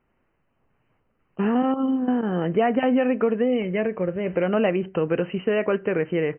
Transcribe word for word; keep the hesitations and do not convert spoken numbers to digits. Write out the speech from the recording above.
Ah, ya, ya, ya recordé, ya recordé, pero no la he visto, pero sí sé a cuál te refieres.